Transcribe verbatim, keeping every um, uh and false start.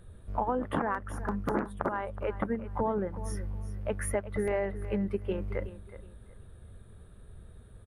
All tracks composed by Edwyn Collins, except where indicated.